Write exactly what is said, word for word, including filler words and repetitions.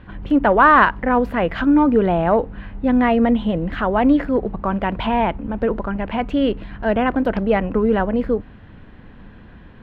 เพียงแต่ว่าเราใส่ข้างนอกอยู่แล้วยังไงมันเห็นค่ะว่านี่คืออุปกรณ์การแพทย์มันเป็นอุปกรณ์การแพทย์ที่เออได้รับการจดทะเบียนรู้อยู่แล้วว่านี่คือ